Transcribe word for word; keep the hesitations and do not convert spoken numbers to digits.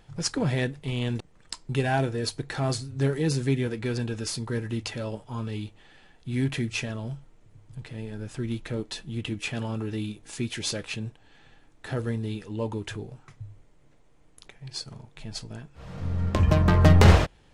Let's go ahead and get out of this, because there is a video that goes into this in greater detail on the YouTube channel, okay, the three D Coat YouTube channel under the feature section, covering the logo tool. Okay, so cancel that.